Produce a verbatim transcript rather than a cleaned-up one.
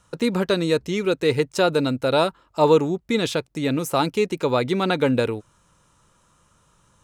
ಪ್ರತಿಭಟನೆಯ ತೀವ್ರತೆ ಹೆಚ್ಚಾದ ನಂತರ, ಅವರು ಉಪ್ಪಿನ ಶಕ್ತಿಯನ್ನು ಸಾಂಕೇತಿಕವಾಗಿ ಮನಗಂಡರು.